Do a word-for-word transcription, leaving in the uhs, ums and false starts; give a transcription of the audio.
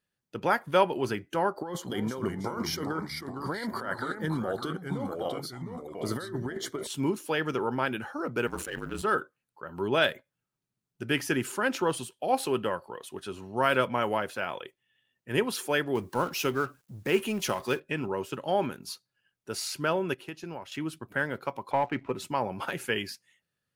The black velvet was a dark roast with a note of burnt sugar, graham cracker, and malted milk balls. It was a very rich but smooth flavor that reminded her a bit of her favorite dessert, creme brulee. The Big City French roast was also a dark roast, which is right up my wife's alley. And it was flavored with burnt sugar, baking chocolate, and roasted almonds. The smell in the kitchen while she was preparing a cup of coffee put a smile on my face.